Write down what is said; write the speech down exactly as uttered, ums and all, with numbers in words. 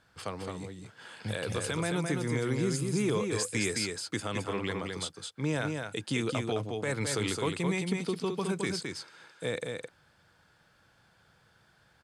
εφαρμογή. Ε, ε, το, το θέμα είναι ότι δημιουργείς δύο εστίες πιθανού προβλήματος. Μία, μία εκεί, εκεί από όπου παίρνεις το υλικό και μία εκεί που το τοποθετείς. Ε, ε,